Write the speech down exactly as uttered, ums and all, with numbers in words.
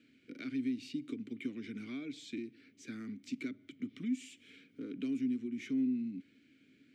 Arriver ici comme procureur général, c'est un petit cap de plus euh, dans une évolution